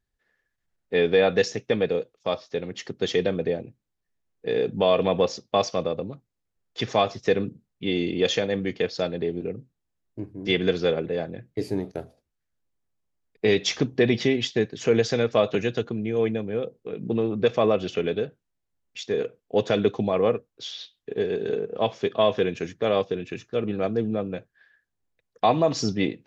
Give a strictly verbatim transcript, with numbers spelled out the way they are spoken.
E, veya desteklemedi Fatih Terim'i, çıkıp da şey demedi yani. E, bağrıma bas, basmadı adamı. Ki Fatih Terim e, yaşayan en büyük efsane diyebiliyorum. Hı hı. Diyebiliriz herhalde yani. Kesinlikle. E, çıkıp dedi ki işte söylesene Fatih Hoca, takım niye oynamıyor? E, Bunu defalarca söyledi. İşte otelde kumar var. E, affe- aferin çocuklar, aferin çocuklar, bilmem ne bilmem ne. Anlamsız bir